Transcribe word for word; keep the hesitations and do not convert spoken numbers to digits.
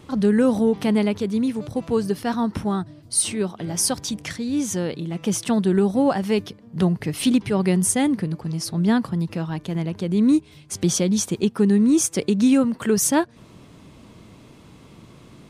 De l'Euro, Canal Académie vous propose de faire un point sur la sortie de crise et la question de l'euro avec donc Philippe Jurgensen, que nous connaissons bien, chroniqueur à Canal Académie, spécialiste et économiste, et Guillaume Clossat,